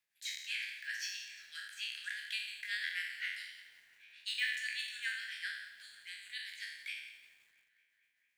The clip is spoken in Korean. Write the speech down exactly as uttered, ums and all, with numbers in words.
중요한 것이 뭔지 어렵겠는가 알아보니 이 년 전 이 통역을 하여 또 뇌물을 바쳤는데